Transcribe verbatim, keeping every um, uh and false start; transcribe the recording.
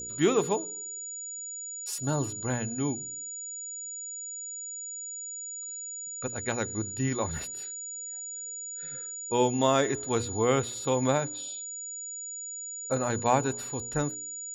It's beautiful. Smells brand new. But I got a good deal on it. Oh my, it was worth so much. And I bought it for ten